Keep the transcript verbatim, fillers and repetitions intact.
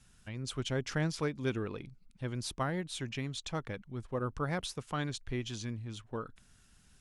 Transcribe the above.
lines, which I translate literally, have inspired Sir James Tuckett with what are perhaps the finest pages in his work.